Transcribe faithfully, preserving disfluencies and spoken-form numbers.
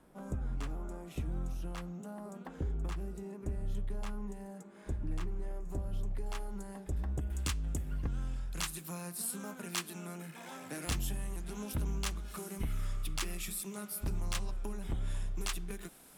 Я угощу шандон, подойди ближе ко мне. Для меня важен коннект. Раздевается сама при виде ноли. Я раньше не думал, что мы много курим. Тебе еще семнадцать, ты малала пуля. Но тебе как